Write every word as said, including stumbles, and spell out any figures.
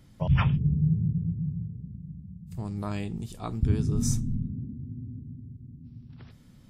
Oh nein, nicht Ahnenböses.